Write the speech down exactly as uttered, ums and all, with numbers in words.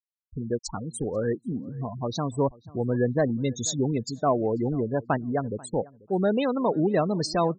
品的场所而已，哈，好像说我们人在里面只是永远知道我永远在犯一样的错，我们没有那么无聊，那么消